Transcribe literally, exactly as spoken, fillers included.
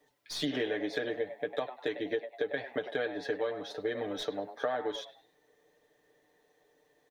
Siililegi selge, et apteegikette pehmelt öeldes ei vaimusta võimalus oma praegust